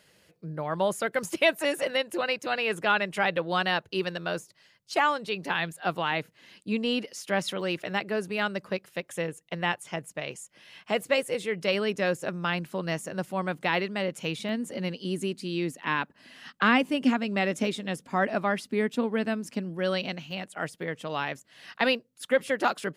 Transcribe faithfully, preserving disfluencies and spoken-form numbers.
normal circumstances. And then twenty twenty has gone and tried to one-up even the most challenging times of life. You need stress relief, and that goes beyond the quick fixes, and that's Headspace. Headspace is your daily dose of mindfulness in the form of guided meditations in an easy-to-use app. I think having meditation as part of our spiritual rhythms can really enhance our spiritual lives. I mean, Scripture talks